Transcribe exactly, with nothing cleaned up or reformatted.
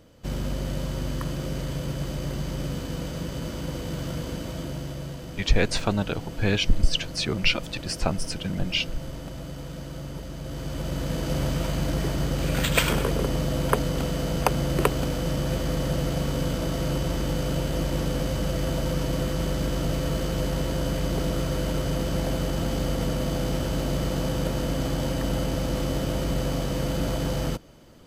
Die Realitätsferne der europäischen Institutionen schafft die Distanz zu den Menschen.